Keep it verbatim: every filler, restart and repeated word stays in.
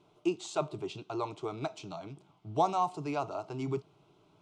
each subdivision along to a metronome, one after the other, then you would